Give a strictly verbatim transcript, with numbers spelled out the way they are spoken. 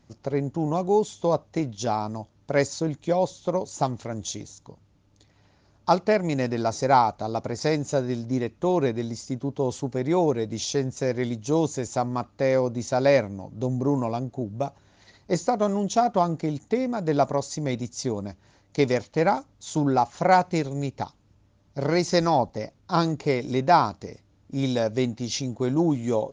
trentuno agosto a Teggiano, presso il chiostro San Francesco. Al termine della serata, alla presenza del direttore dell'Istituto Superiore di Scienze Religiose San Matteo di Salerno, Don Bruno Lancuba, è stato annunciato anche il tema della prossima edizione, che verterà sulla fraternità. Rese note anche le date: il venticinque luglio